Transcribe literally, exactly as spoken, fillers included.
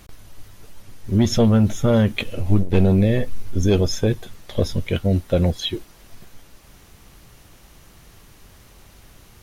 huit cent vingt-cinq route d'Annonay, zéro sept, trois cent quarante Talencieux